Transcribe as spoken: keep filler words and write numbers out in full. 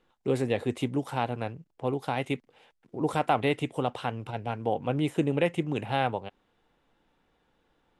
โดยส่วนใหญ่คือทิปลูกค้าทั้งนั้นเพราะลูกค้าให้ทิปลูกค้าต่างประเทศทิปคนละพันพันพันบอกมันมีคืนนึงไม่ได้ทิปหมื่นห้าบอกไง